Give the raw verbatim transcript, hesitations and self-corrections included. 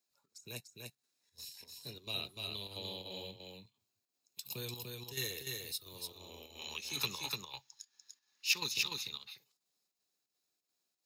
ですね。ねなんでまあ、まあ、あのー、これもって、その、皮膚の、皮膚の表皮の、